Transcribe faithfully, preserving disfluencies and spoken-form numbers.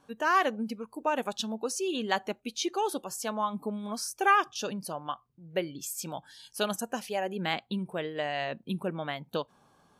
aiutare, non ti preoccupare, facciamo così, il latte appiccicoso, passiamo anche uno straccio, insomma, bellissimo. Sono stata fiera di me in quel, in quel momento.